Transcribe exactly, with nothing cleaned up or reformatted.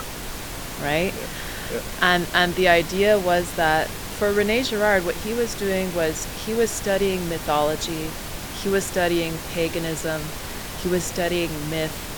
right? Yeah. Yeah. And and the idea was that for René Girard, what he was doing was he was studying mythology, he was studying paganism, he was studying myth,